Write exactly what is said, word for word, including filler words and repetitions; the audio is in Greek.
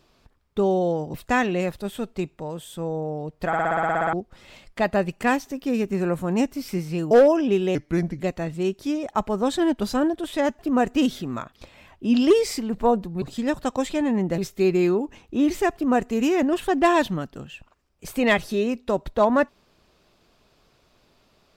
Το φτάλε αυτός ο τύπος, ο Τραου, καταδικάστηκε για τη δολοφονία της συζύγου. Όλοι, λέει, πριν την καταδίκη αποδώσανε το θάνατο σε ατιμαρτύχημα. Η λύση λοιπόν του χίλια οκτακόσια ενενήντα μυστηρίου ήρθε από τη μαρτυρία ενός φαντάσματος. Στην αρχή το πτώμα